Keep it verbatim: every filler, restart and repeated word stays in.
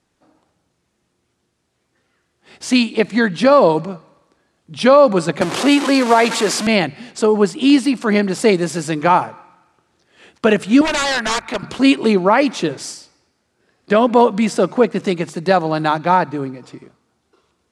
See, if you're Job, Job was a completely righteous man, so it was easy for him to say this isn't God. But if you and I are not completely righteous, don't be so quick to think it's the devil and not God doing it to you.